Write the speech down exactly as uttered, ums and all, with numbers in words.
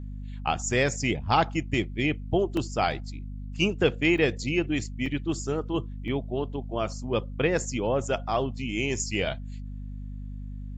Acesse hack t v ponto site. Quinta-feira é dia do Espírito Santo e eu conto com a sua preciosa audiência.